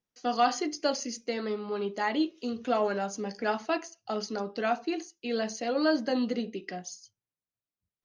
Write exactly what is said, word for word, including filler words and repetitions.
Els fagòcits del sistema immunitari inclouen els macròfags, els neutròfils i les cèl·lules dendrítiques.